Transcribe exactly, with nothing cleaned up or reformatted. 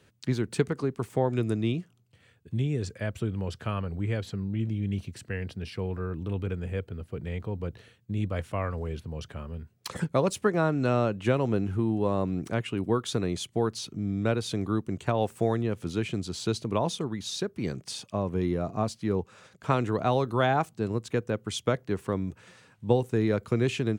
These are typically performed in the knee? The knee is absolutely the most common. We have some really unique experience in the shoulder, a little bit in the hip and the foot and ankle, but knee by far and away is the most common. Now let's bring on a gentleman who um, actually works in a sports medicine group in California, a physician's assistant, but also recipient of a uh, osteochondral allograft. And let's get that perspective from both a uh, clinician and